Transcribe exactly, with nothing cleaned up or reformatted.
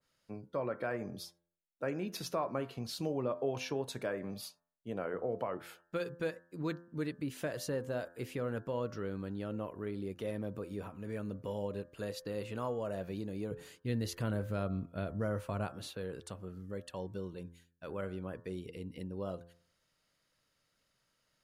dollars games. They need to start making smaller or shorter games, you know, or both. But but would would it be fair to say that if you're in a boardroom and you're not really a gamer, but you happen to be on the board at PlayStation or whatever, you know, you're you're in this kind of um, uh, rarefied atmosphere at the top of a very tall building, uh, wherever you might be in, in the world.